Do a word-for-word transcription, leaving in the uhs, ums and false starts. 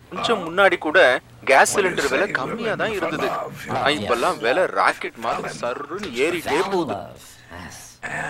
கொஞ்சம் முன்னாடி கூட கேஸ் சிலிண்டர் விலை கம்மியா தான் இருந்தது. இப்பெல்லாம் விலை ராக்கெட் மாதிரி சர்ருன்னு ஏறிட்டே போகுது.